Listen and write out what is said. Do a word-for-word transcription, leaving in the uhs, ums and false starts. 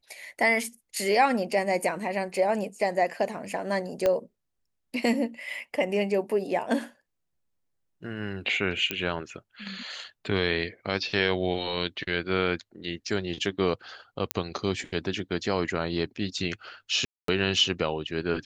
但是只要你站在讲台上，只要你站在课堂上，那你就肯定就不一样。嗯，是是这样子，嗯对，而且我觉得你就你这个呃本科学的这个教育专业，毕竟是为人师表，我觉得